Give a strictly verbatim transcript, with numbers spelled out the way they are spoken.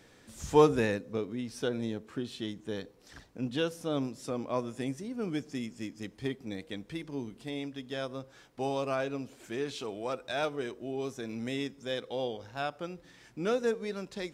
for that, but we certainly appreciate that. And just some, some other things, even with the, the, the picnic and people who came together, bought items, fish or whatever it was, and made that all happen. Know that we don't take